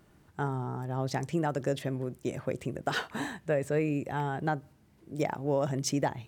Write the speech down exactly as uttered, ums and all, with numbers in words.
呃、然后想听到的歌全部也会听得到。对，所以、呃、那 yeah 我很期待